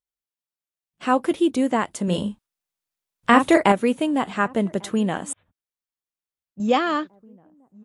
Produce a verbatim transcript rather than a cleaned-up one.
How could he do that to me? After everything that happened between us. Yeah.